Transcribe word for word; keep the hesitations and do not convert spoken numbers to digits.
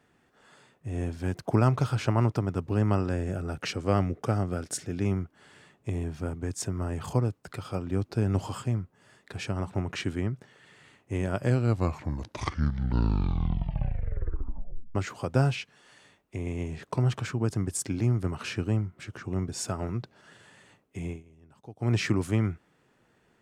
ואת כולם ככה שמענו אותם מדברים על, על ההקשבה העמוקה ועל צלילים, ובעצם היכולת ככה להיות נוכחים כאשר אנחנו מקשיבים. הערב אנחנו נתחיל משהו חדש, כל מה שקשור בעצם בצלילים ומכשירים שקשורים בסאונד. נחקור כל מיני שילובים